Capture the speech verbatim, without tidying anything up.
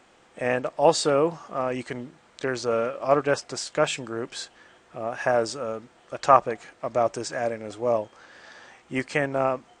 And also, uh, you can there's a Autodesk discussion groups uh, has a, a topic about this add-in as well. You can uh,